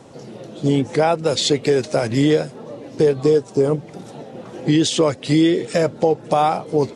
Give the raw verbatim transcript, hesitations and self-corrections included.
em cada secretaria, perder tempo. Isso aqui é poupar o